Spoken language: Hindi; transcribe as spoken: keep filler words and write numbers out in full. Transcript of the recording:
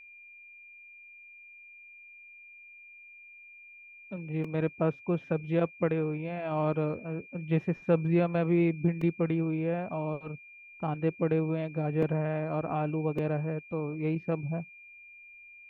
जी मेरे पास कुछ सब्जियां पड़ी हुई हैं, और अ, जैसे सब्जियां में भी भिंडी पड़ी हुई है, और कांदे पड़े हुए हैं, गाजर है और आलू वगैरह है, तो यही सब है।